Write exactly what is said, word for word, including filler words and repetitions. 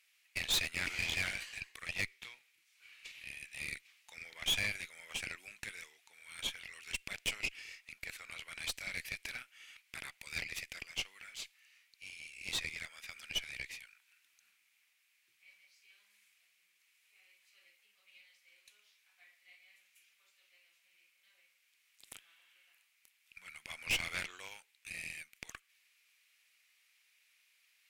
y enseñarles ya el proyecto eh, de cómo va a ser, de cómo va a ser el búnker, de cómo van a ser los despachos, en qué zonas van a estar, etcétera, para poder licitar las obras y, y seguir avanzando en esa dirección. La inversión que ha hecho de cinco millones de euros aparecerá ya en los presupuestos de dos mil diecinueve de forma completa. Bueno, vamos a verlo eh, por